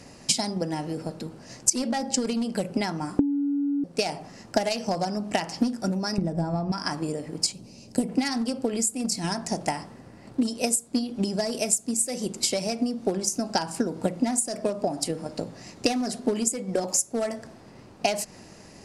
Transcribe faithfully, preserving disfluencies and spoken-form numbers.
નિશાન બનાવ્યું હતું, જે બાદ ચોરીની ઘટનામાં હત્યા કરાઈ હોવાનું પ્રાથમિક અનુમાન લગાવવામાં આવી રહ્યું છે। ઘટના અંગે પોલીસને જાણ થતાં ડીએસપી, ડીવાયએસપી સહિત શહેરની પોલીસનો કાફલો ઘટના સ્થળ પર પહોંચ્યો હતો, તેમજ પોલીસે ડોગ સ્ક્વોડ, એફ